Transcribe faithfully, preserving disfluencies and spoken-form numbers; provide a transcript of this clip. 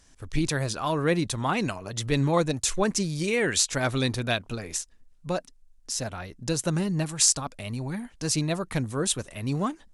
for Peter has already, to my knowledge, been more than twenty years travelling to that place. But, said I, does the man never stop anywhere? Does he never converse with anyone?